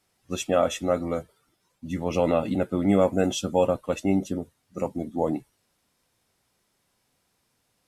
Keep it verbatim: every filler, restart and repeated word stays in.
zaśmiała się nagle dziwożona i napełniła wnętrze wora klaśnięciem drobnych dłoni.